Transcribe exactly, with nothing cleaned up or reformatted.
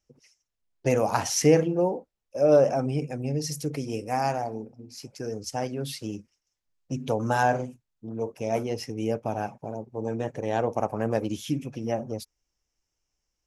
pero hacerlo, eh, a mí, a mí a veces tengo que llegar al, al sitio de ensayos y, y tomar lo que haya ese día para, para ponerme a crear o para ponerme a dirigir, porque ya, ya